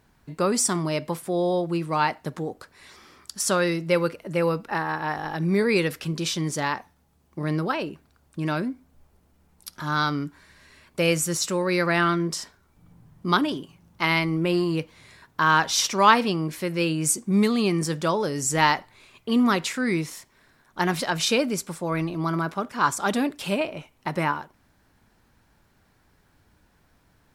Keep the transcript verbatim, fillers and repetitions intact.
go somewhere before we write the book. So there were there were uh, a myriad of conditions that were in the way, you know. Um, there's the story around money and me uh, striving for these millions of dollars that in my truth, and I've, I've shared this before in, in one of my podcasts, I don't care about.